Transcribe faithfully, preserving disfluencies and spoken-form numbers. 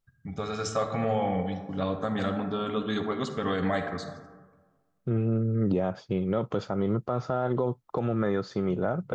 Entonces estaba como vinculado también al mundo de los videojuegos, pero de Microsoft. Mm, ya, sí, no, pues a mí me pasa algo como medio similar,